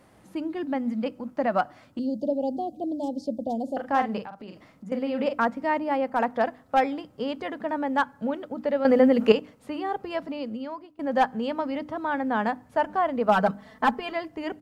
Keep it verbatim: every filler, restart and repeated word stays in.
Single ബെഞ്ചിന്റെ ഉത്തരവ്. ഈ ഉത്തരവ് റദ്ദാക്കണമെന്നാവശ്യപ്പെട്ടാണ് സർക്കാരിന്റെ അപ്പീൽ. ജില്ലയുടെ അധികാരിയായ കളക്ടർ പള്ളി ഏറ്റെടുക്കണമെന്ന മുൻ ഉത്തരവ് നിലനിൽക്കെ സി ആർ പി എഫിനെ നിയോഗിക്കുന്നത് നിയമവിരുദ്ധമാണെന്നാണ് സർക്കാരിന്റെ വാദം. അപ്പീലിൽ തീർപ്പ്